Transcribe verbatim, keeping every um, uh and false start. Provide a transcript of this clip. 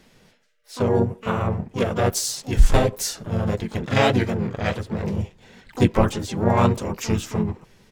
So um, yeah, that's the effect uh, that you can add. You can add as many clipboards as you want, or choose from